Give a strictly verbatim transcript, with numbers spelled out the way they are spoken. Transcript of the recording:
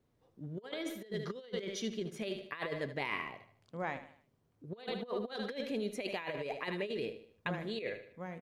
what is the good that you can take out of the bad? Right. What what, what good can you take out of it? I made it. I'm right. here. Right.